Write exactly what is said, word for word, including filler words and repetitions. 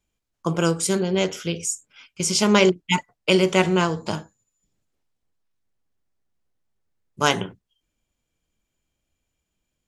con producción de Netflix, que se llama El, El Eternauta. Bueno,